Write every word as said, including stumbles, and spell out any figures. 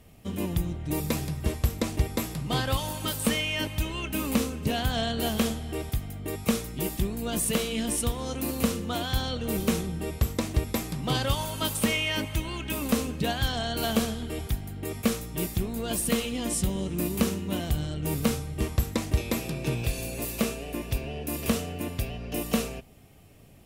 Maromak saya tuduh dalam itu saya soru malu. Maromak saya tuduh dalam itu saya soru malu.